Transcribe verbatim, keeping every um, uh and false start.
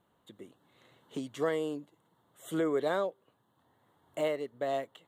to be. He drained fluid out, added back